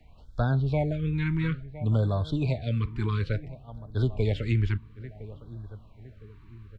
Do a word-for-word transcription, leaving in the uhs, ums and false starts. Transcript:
pään sisällä ongelmia, no meillä on siihen ammattilaiset, ja sitten jos on ihmisen